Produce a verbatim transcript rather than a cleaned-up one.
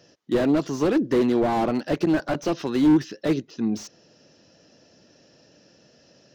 yerna teẓriḍ d ayen iweɛren akken ad tafeḍ yiwet ad k-d-tmes.